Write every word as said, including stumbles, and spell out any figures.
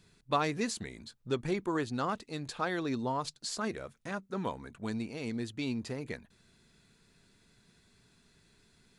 By this means, the paper is not entirely lost sight of at the moment when the aim is being taken.